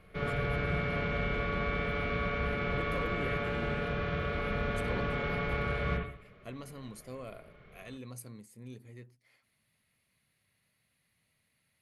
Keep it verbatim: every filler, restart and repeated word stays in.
انت قول لي يعني مستوى الطلبه عندك إيه؟ هل مثلا المستوى اقل مثلا من السنين اللي فاتت؟